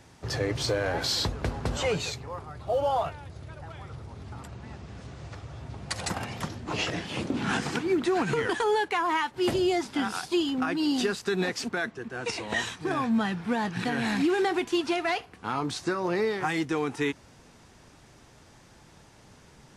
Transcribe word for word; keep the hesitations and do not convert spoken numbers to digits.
Tape's ass. Jeez, hold on. What are you doing here? Look how happy he is to uh, see me. I just didn't expect it, that's all. Yeah. Oh, my brother. You remember T J, right? I'm still here. How you doing, T?